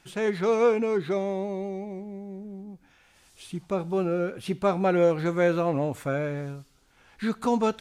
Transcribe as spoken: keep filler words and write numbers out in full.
Ces jeunes gens, si par bonheur, si par malheur je vais en enfer, je combattrai